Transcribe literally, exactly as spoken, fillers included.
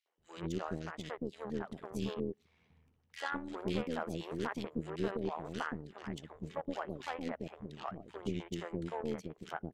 換在發出要求通知。監管機構指法庭會對廣泛同埋重複違規嘅平台判處最高嘅懲罰。